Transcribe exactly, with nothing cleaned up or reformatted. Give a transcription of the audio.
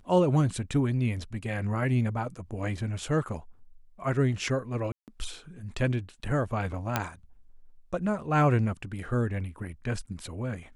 All at once the two Indians began riding about the boys in a circle, uttering short little yips intended to terrify the lad, but not loud enough to be heard any great distance away.